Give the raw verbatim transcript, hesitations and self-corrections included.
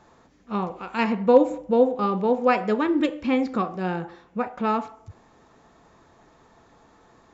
oh I I have both both uh both white the one red pants got the white cloth